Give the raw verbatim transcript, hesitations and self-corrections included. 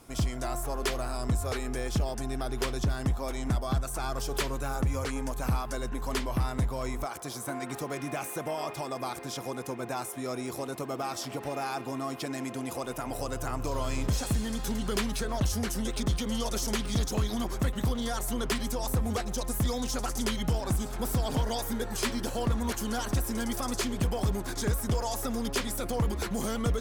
میشیم دستا رو دور هم میذاریم بهش آب میدیم ولی گل جمع میکاریم نباید از سراشو تو رو در بیاریم متحولت میکنیم با هر نگاهی وقتش زندگی تو بدی دست باد حالا وقتش خودتو به دست بیاری خودتو ببخشی که پر هر گناهی که نمیدونی خودتم و خودتم دوراییم شخصی نمیتونی بمونی کنارشون چون یکی دیگه میادشون میگیره جای اونو فکر میکنی ارسونه بلیط آسمون ولی جات سیاه میشه وقتی میری بارزون ما سالها راستیم بهت میشی دیده حالمونو چون هر کسی نمیفهمه چی میگه باقیمون چه حسی داره آسمونی که بی ستاره بود مهمه